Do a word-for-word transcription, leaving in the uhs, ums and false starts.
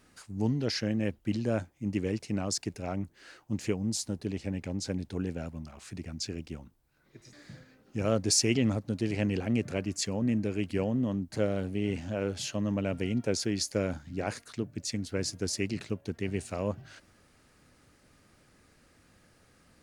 wunderschöne Bilder in die Welt hinausgetragen und für uns natürlich eine ganz eine tolle Werbung auch für die ganze Region. Ja, das Segeln hat natürlich eine lange Tradition in der Region und äh, wie äh, schon einmal erwähnt, also ist der Yachtclub bzw. der Segelclub der D W V